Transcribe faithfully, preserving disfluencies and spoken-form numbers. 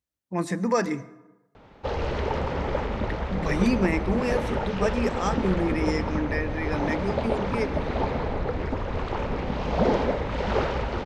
कौन सिद्धू बाजी? वही मैं कहूँ यार, सिद्धू बाजी आ क्यों नहीं रही है कमेंटेटरी करने, क्योंकि उनके